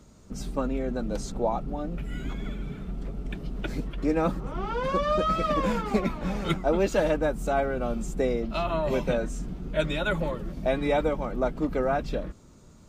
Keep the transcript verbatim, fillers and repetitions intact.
It's funnier than the squat one. You know? I wish I had that siren on stage oh. with us. And the other horn. And the other horn, La Cucaracha.